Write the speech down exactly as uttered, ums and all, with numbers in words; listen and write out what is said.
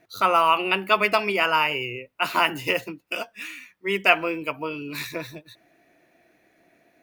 ขอร้องงั้นก็ไม่ต้องมีอะไรอาหารเย็นมีแต่มึงกับมึง